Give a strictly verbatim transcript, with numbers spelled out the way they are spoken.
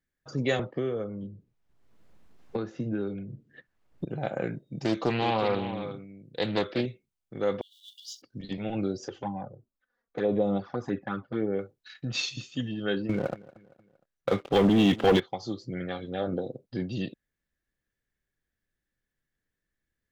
intrigué un peu euh, aussi de, la, de comment euh, Mbappé va aborder cette Coupe du Monde, sachant euh, que la dernière fois, ça a été un peu euh, difficile, j'imagine, euh, pour lui et pour les Français aussi de manière générale, de, de,